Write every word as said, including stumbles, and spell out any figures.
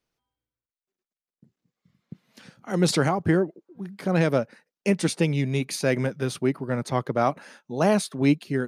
All right, Mister Halp here. We kind of have a interesting, unique segment this week. We're going to talk about last week here